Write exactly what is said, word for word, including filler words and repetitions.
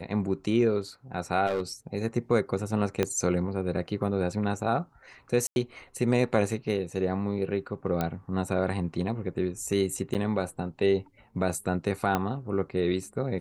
embutidos, asados, ese tipo de cosas son las que solemos hacer aquí cuando se hace un asado. Entonces sí, sí me parece que sería muy rico probar un asado de Argentina porque te- sí, sí tienen bastante, bastante fama por lo que he visto.